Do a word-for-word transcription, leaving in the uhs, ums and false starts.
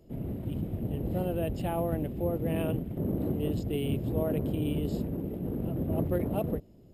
In front of that tower in the foreground is the Florida Keys upper upper